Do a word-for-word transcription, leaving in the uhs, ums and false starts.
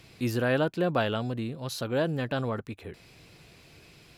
इस्रायेलांतल्या बायलांमदीं हो सगळ्यांत नेटान वाडपी खेळ.